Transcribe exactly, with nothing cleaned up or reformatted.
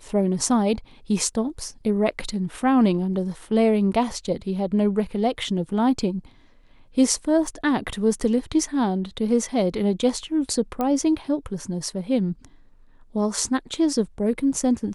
thrown aside, he stops, erect and frowning under the flaring gas jet he had no recollection of lighting. His first act was to lift his hand to his head in a gesture of surprising helplessness for him, while snatches of broken sentences